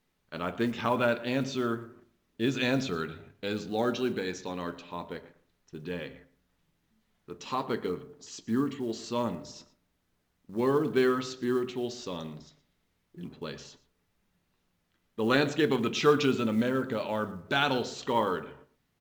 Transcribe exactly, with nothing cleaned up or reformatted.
And I think how that answer is answered is largely based on our topic today. The topic of spiritual sons. Were there spiritual sons in place? The landscape of the churches in America are battle-scarred